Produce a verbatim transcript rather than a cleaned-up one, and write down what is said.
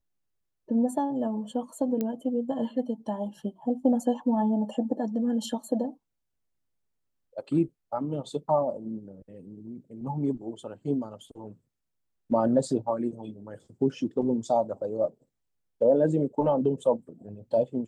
طب مثلًا لو شخص دلوقتي بيبدأ رحلة التعافي، هل في نصايح معيّنة تحب تقدّمها للشخص ده؟ أكيد أهم نصيحة إن إن- إنهم يبقوا صريحين مع نفسهم، مع الناس اللي حواليهم، وما يخافوش يطلبوا المساعدة في أي وقت. كمان لازم يكون عندهم صبر، لأن التعافي